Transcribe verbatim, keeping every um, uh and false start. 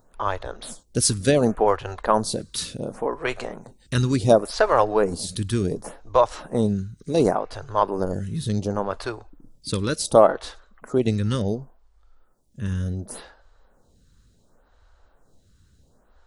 items. That's a very important concept uh, for rigging. And we have several ways to do it, both in layout and modeler using Genoma two. So let's start creating a null and